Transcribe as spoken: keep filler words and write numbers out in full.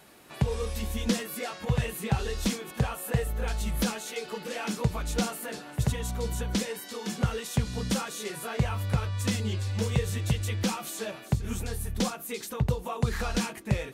Polot i finezja, poezja, lecimy w trasę, stracić zasięg, odreagować lasem. Ścieżką drzew gęsto, znaleźć się po czasie. Zajawka czyni moje życie ciekawsze. Różne sytuacje kształtowały charakter.